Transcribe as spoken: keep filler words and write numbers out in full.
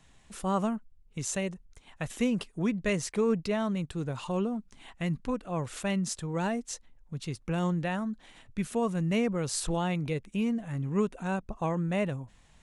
"Father," he said, "I think we'd best go down into the hollow and put our fence to rights, which is blown down, before the neighbor's swine get in and root up our meadow."